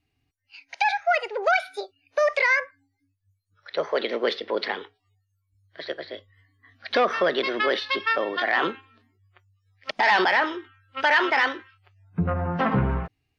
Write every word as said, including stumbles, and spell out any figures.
Кто же ходит в гости по утрам? Кто ходит в гости по утрам? Постой, постой. Кто ходит в гости по утрам? Тарам-барам, парам-тарам.